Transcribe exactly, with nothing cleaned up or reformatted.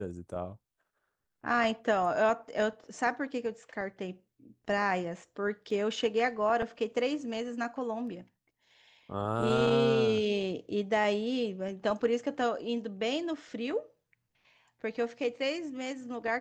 e tal. Ah, então, eu, eu, sabe por que que eu descartei praias? Porque eu cheguei agora, eu fiquei três meses na Colômbia. Ah, E, e daí, então por isso que eu tô indo bem no frio, porque eu fiquei três meses no lugar